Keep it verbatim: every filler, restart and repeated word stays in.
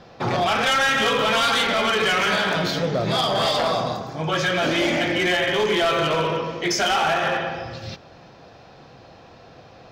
मर जाना है जो बना दी कब्र जाना है। मुबशर नज़ीर नकीर है जो भी याद लो, एक सलाह है